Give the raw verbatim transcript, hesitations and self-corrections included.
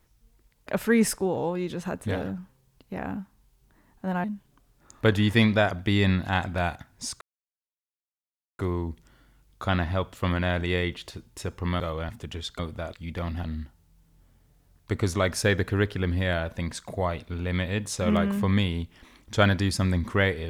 a free school. You just had to, yeah. yeah. And then I. But do you think that being at that school kind of helped from an early age to, to promote go after just go that you don't have? Because like say the curriculum here I think is quite limited. So mm-hmm. like for me, trying to do something creative